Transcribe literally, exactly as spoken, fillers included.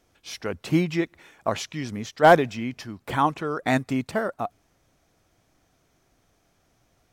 strategic, or excuse me, strategy to counter anti-terror. Uh,